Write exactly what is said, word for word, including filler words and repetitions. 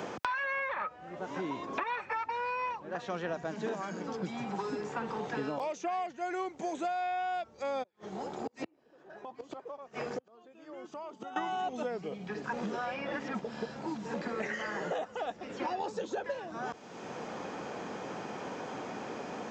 Elle a changé la peinture. Hein. On change de loom pour Zeb. euh. J'ai dit on change de loom pour Zeb. On sait jamais.